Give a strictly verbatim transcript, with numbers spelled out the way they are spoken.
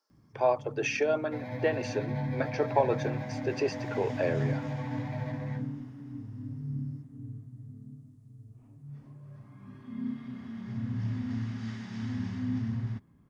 Part of the Sherman-Denison Metropolitan Statistical Area.